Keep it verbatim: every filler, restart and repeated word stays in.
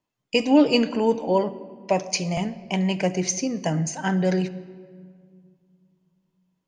It will include all pertinent and negative symptoms under review.